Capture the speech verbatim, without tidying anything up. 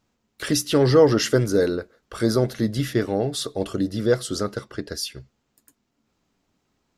Christian-Georges Schwentzel présente les différences entre les diverses interprétations.